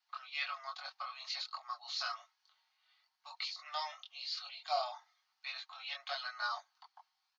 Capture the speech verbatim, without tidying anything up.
incluyeron otras provincias como Agusan, Bukidnon y Surigao, pero excluyendo a Lanao.